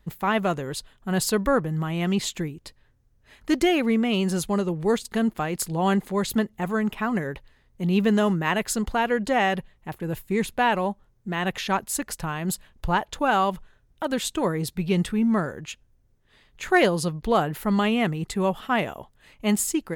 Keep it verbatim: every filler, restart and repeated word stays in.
and five others on a suburban Miami street. The day remains as one of the worst gunfights law enforcement ever encountered, and even though Maddox and Platt are dead after the fierce battle, Maddox shot six times, Platt twelve, other stories begin to emerge. Trails of blood from Miami to Ohio, and secret